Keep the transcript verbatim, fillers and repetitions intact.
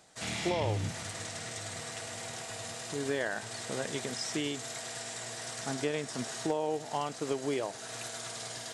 flow through there so that you can see I'm getting some flow onto the wheel.